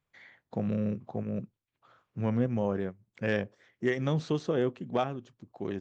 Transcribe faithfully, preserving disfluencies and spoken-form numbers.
como, como uma memória. É. E aí não sou só eu que guardo tipo coisa.